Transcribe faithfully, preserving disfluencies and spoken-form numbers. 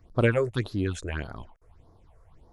but I don't think he is now.